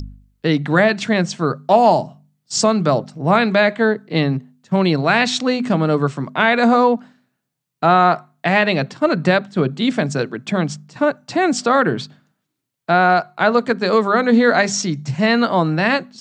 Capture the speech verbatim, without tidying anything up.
a grad transfer all Sunbelt linebacker in Tony Lashley coming over from Idaho, uh, adding a ton of depth to a defense that returns t- ten starters. Uh, I look at the over under here. I see ten on that.